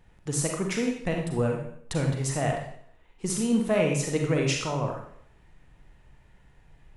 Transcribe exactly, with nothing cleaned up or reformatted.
The secretary, Pentwell, turned his head. His lean face had a greyish colour.